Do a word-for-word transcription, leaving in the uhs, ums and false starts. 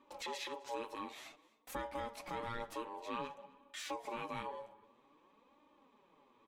Teşekkür eder. Fakat hayatımca şükreder.